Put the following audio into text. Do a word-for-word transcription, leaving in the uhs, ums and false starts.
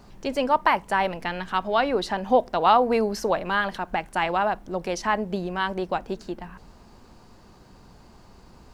จริงๆก็แปลกใจเหมือนกันนะคะเพราะว่าอยู่ชั้นหกแต่ว่าวิวสวยมากเลยค่ะแปลกใจว่าแบบโลเคชั่นดีมากดีกว่าที่คิดอะ